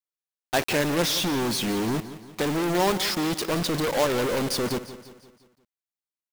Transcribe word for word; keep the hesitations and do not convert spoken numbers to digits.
I can assure you that we won't treat onto the oil until the